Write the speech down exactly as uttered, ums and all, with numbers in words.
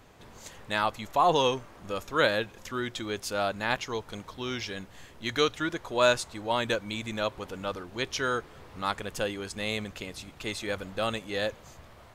Now, if you follow the thread through to its uh, natural conclusion, you go through the quest, you wind up meeting up with another Witcher. I'm not going to tell you his name in case you, in case you haven't done it yet.